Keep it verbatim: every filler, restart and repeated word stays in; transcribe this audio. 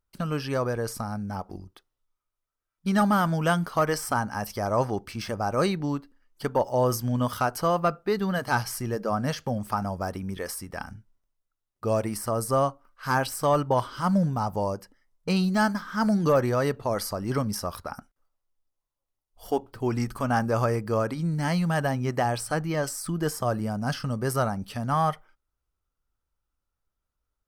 تکنولوژیا برسن نبود. اینا معمولاً کار صنعتگرا و پیشورایی بود که با آزمون و خطا و بدون تحصیل دانش به اون فناوری می رسیدن. گاری سازا هر سال با همون مواد عیناً همون گاری های پارسالی رو می ساختن. خب تولید کننده های گاری نیومدن یه درصدی از سود سالیانه شون رو بذارن کنار